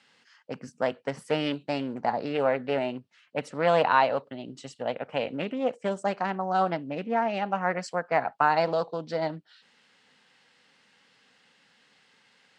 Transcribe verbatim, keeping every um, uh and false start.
ex- like the same thing that you are doing, it's really eye opening. Just be like, okay, maybe it feels like I'm alone, and maybe I am the hardest worker at my local gym.